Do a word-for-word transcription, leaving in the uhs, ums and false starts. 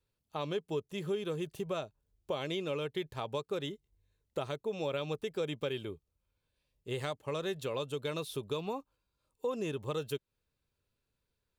ଆମେ ପୋତିହୋଇ ରହିଥିବା ପାଣି ନଳଟି ଠାବ କରି ତାହାକୁ ମରାମତି କରିପାରିଲୁ, ଏହା ଫଳରେ ଜଳ ଯୋଗାଣ ସୁଗମ ଓ ନିର୍ଭରଯୋଗ୍ୟ